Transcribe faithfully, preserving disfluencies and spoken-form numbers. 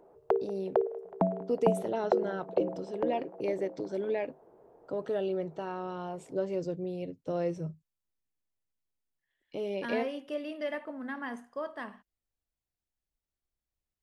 y tú te instalabas una app en tu celular y desde tu celular como que lo alimentabas, lo hacías dormir, todo eso. Eh, era- Ay, qué lindo, era como una mascota.